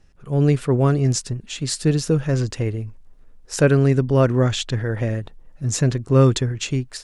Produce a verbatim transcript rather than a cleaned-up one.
but only for one instant she stood as though hesitating. Suddenly the blood rushed to her head and sent a glow to her cheeks.